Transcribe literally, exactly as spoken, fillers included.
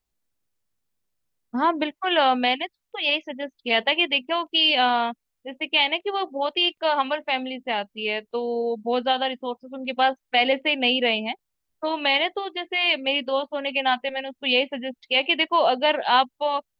हाँ बिल्कुल, अ, मैंने तो यही सजेस्ट किया था कि देखो कि अ, जैसे क्या है ना कि वो बहुत ही एक हम्बल फैमिली से आती है, तो बहुत ज्यादा रिसोर्सेस उनके पास पहले से ही नहीं रहे हैं। तो मैंने तो जैसे मेरी दोस्त होने के नाते मैंने उसको यही सजेस्ट किया कि देखो, अगर आप